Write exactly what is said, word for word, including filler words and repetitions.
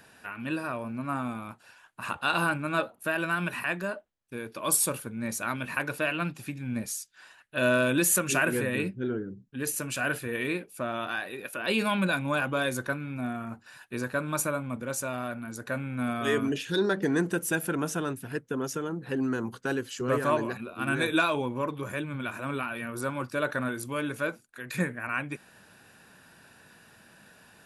اعملها او ان انا احققها، ان انا فعلا اعمل حاجه ت- تاثر في الناس، اعمل حاجه فعلا تفيد الناس. أه لسه مش حلو عارف هي جدا، ايه. حلو جدا. لسه مش عارف هي ايه. ف... فاي نوع من الانواع بقى، اذا كان آه، اذا كان مثلا مدرسه، اذا كان طيب آه، مش حلمك ان انت تسافر مثلا في حتة، مثلا حلم مختلف ده شوية عن اللي طبعا. احنا لا انا ن- قلناه؟ لا هو برضه حلم من الاحلام اللي ع- يعني زي ما قلت لك، انا الاسبوع اللي فات كان عندي